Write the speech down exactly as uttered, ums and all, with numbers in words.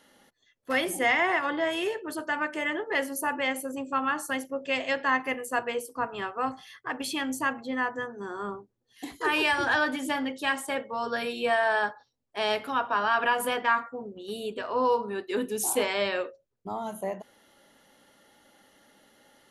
Pois é, olha aí, pois eu tava querendo mesmo saber essas informações, porque eu tava querendo saber isso com a minha avó. A bichinha não sabe de nada, não. Aí ela, ela dizendo que a cebola ia, é, com a palavra, azedar a comida. Oh, meu Deus do céu. Nossa, é